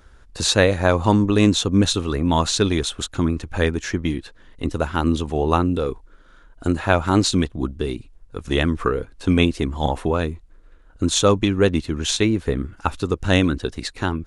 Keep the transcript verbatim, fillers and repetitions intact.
to say how humbly and submissively Marsilius was coming to pay the tribute into the hands of Orlando, and how handsome it would be of the emperor to meet him halfway, and so be ready to receive him after the payment at his camp.